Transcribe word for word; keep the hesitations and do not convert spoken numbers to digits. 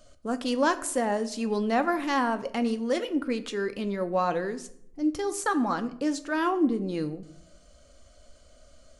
Lucky Luck says you will never have any living creature in your waters until someone is drowned in you.